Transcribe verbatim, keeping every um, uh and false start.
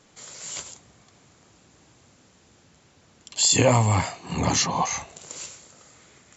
сява мажор